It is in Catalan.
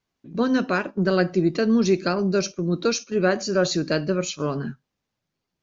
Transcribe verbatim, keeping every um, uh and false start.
Bona part de l'activitat musical dels promotors privats de la ciutat de Barcelona.